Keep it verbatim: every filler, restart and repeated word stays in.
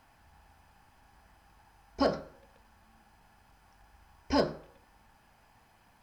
p p